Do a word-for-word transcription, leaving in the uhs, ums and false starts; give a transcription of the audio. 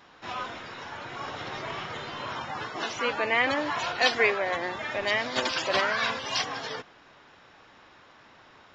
You see bananas everywhere. Bananas, bananas.